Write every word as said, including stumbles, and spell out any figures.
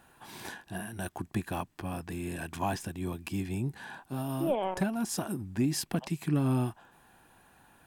and I could pick up uh, the advice that you are giving. Uh, yeah. Tell us uh, this particular